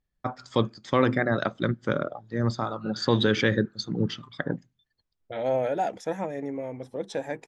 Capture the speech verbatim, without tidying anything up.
بتتفرج تتفرج يعني على افلام في اللي هي مثلا على منصات زي شاهد مثلا، واتش الحاجات دي؟ آه لا بصراحة يعني ما ما اتفرجتش على حاجات